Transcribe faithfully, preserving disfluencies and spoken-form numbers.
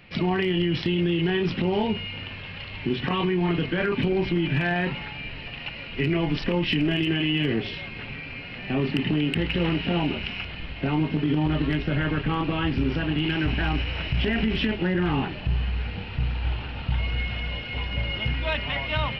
This morning, and you've seen the men's pool. It was probably one of the better pools we've had in Nova Scotia in many, many years. That was between Pictou and Falmouth. Falmouth will be going up against the Harbour Combines in the seventeen hundred pound championship later on. Good, Pictou.